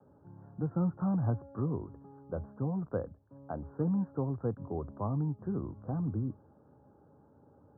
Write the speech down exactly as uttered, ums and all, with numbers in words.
The Sansthan has proved that stall-fed and semi-stall-fed goat farming too can be